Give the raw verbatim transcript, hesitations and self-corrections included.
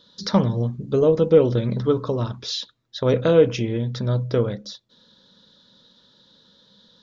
tunnel below the building it will collapse, so I urge you to not do it.